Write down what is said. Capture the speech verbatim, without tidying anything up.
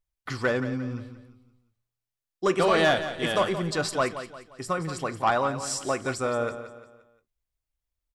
grim. Like it's, oh, not, yeah, it's yeah. not even just like it's not even just like violence. Like there's a